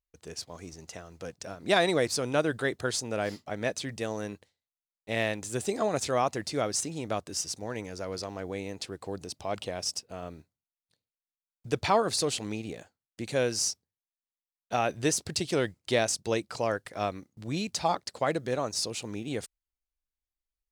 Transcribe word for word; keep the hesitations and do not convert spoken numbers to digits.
with this while he's in town. But um, yeah, anyway, so another great person that I I met through Dylan. And the thing I want to throw out there too, I was thinking about this this morning as I was on my way in to record this podcast, um, the power of social media, because uh, this particular guest, Blake Clark, um, we talked quite a bit on social media